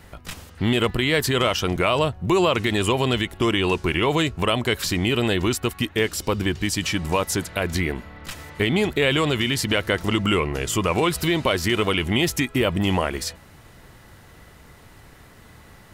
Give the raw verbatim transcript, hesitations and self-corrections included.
Мероприятие Russian Gala было организовано Викторией Лопыревой в рамках Всемирной выставки Экспо две тысячи двадцать один. Эмин и Алена вели себя как влюбленные, с удовольствием позировали вместе и обнимались.